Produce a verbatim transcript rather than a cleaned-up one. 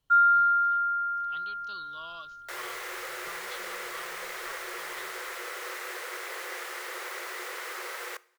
Under the laws of the Provisional Government of Poland,